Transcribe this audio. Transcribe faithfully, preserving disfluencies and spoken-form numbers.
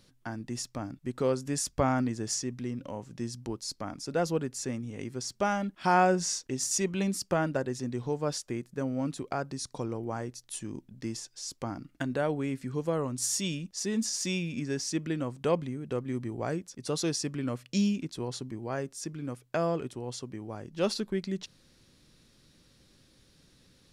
and this span, because this span is a sibling of this both span. So that's what it's saying here. If a span has a sibling span that is in the hover state, then we want to add this color white to this span. And that way, if you hover on C, since C is a sibling of W, W will be white. It's also a sibling of E, it will also be white. Sibling of L, it will also be white. Just to quickly check.